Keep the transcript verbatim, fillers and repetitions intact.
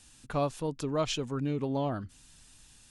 Cough felt a rush of renewed alarm.